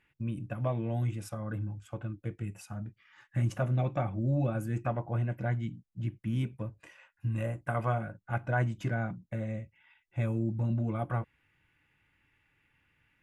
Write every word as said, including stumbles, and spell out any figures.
Me, tava longe essa hora, irmão, soltando pepeta, sabe? A gente tava na outra rua, às vezes tava correndo atrás de, de pipa, né? Tava atrás de tirar é, é, o bambu lá para